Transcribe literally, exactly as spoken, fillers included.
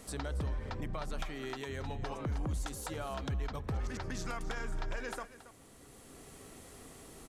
C'est métaux, ni pas acheté, y'a y'a mon bon, mais où c'est si, mais des bacs. Biche la baise, elle est sa.